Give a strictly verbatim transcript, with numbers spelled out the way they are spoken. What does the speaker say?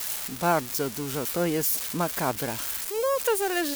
Bardzo dużo, to jest makabra. No to zależy